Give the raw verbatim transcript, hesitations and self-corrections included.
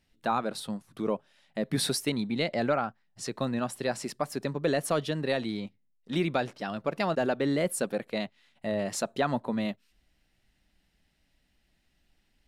verso un futuro eh, più sostenibile. E allora, secondo i nostri assi spazio, tempo, bellezza, oggi Andrea li, li ribaltiamo e partiamo dalla bellezza, perché eh, sappiamo come